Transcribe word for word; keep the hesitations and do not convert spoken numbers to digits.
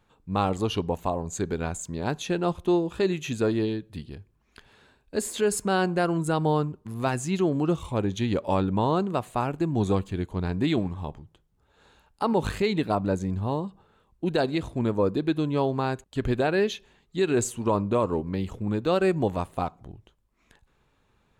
مرزاشو با فرانسه به رسمیت شناخت و خیلی چیزای دیگه. استرسمن در اون زمان وزیر امور خارجه آلمان و فرد مذاکره کننده اونها بود. اما خیلی قبل از اینها او در یه خانواده به دنیا اومد که پدرش یه رستوراندار و میخونه‌دار موفق بود.